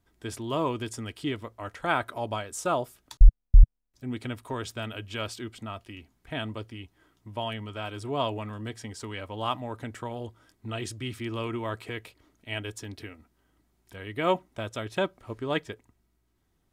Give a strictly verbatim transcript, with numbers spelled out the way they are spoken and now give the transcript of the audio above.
this low that's in the key of our track all by itself. And we can, of course, then adjust, oops, not the pan, but the volume of that as well when we're mixing. So we have a lot more control, nice beefy low to our kick, and it's in tune. There you go. That's our tip. Hope you liked it.